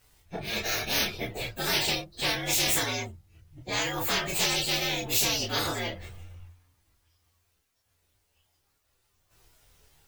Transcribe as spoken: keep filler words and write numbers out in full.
Buradaki gelmesini sanayım. Yani ufak bir tehlikeli bir şey gibi alıyor.